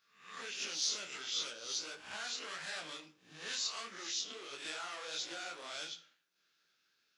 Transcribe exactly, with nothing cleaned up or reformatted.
Christian Center says that Pastor Hammond misunderstood the I R S guidelines